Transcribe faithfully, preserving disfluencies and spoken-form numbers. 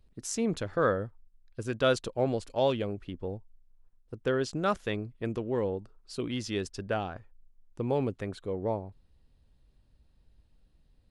It seemed to her, as it does to almost all young people, that there is nothing in the world so easy as to die, the moment things go wrong.